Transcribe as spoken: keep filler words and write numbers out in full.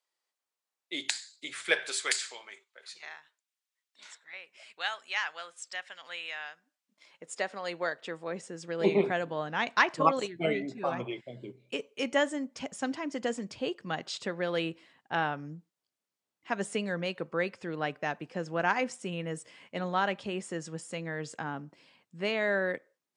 he he flipped the switch for me, basically. Yeah, that's great. Well, yeah, well, it's definitely uh, it's definitely worked. Your voice is really incredible, and I I totally agree too. I, Thank you. It it doesn't t- sometimes it doesn't take much to really. Um, have a singer make a breakthrough like that, because what I've seen is in a lot of cases with singers, um, they're